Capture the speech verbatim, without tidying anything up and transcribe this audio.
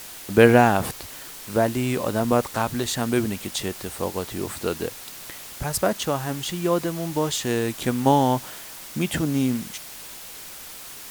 به رفت، ولی آدم باید قبلش هم ببینه که چه اتفاقاتی افتاده. پس بچه ها همیشه یادمون باشه که ما میتونیم